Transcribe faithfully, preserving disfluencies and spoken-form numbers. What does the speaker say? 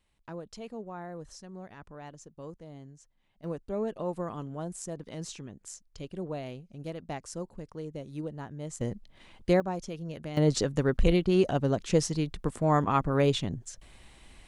I would take a wire with similar apparatus at both ends and would throw it over on one set of instruments, take it away, and get it back so quickly that you would not miss it, thereby taking advantage of the rapidity of electricity to perform operations.